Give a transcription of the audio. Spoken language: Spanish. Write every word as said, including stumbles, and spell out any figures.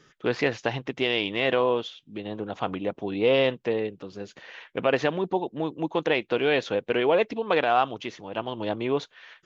Tú decías, esta gente tiene dineros, vienen de una familia pudiente, entonces me parecía muy poco, muy, muy contradictorio eso, ¿eh? Pero igual el tipo me agradaba muchísimo, éramos muy amigos,